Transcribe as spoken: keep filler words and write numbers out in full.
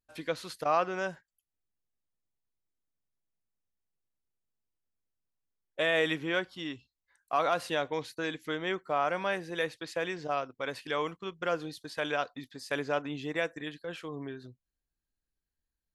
Fica assustado, né? É, ele veio aqui. A- Assim, a consulta dele foi meio cara, mas ele é especializado. Parece que ele é o único do Brasil especializa- especializado em geriatria de cachorro mesmo.